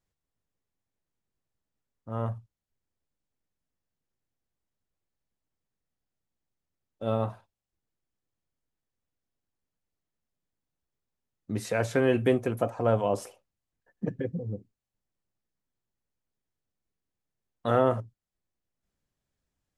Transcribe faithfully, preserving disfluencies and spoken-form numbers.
اه. اه. مش عشان البنت اللي فاتحه لايف اصلا. اه.